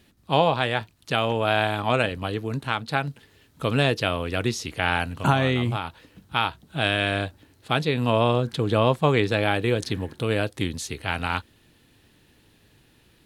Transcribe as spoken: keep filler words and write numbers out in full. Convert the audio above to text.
哦，係啊，就誒、呃，我嚟墨爾本探親，咁咧就有啲時間，咁我諗下啊，誒、呃，反正我做咗科技世界呢個節目都有一段時間啦。